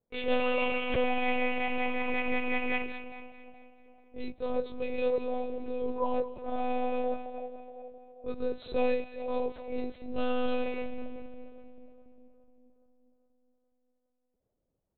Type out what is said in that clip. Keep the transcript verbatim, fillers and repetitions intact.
Because we are on the right path for the sake of His name.